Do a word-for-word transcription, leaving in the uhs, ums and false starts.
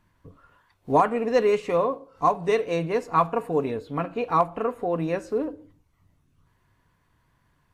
What will be the ratio of their ages after four years. మనకి after four years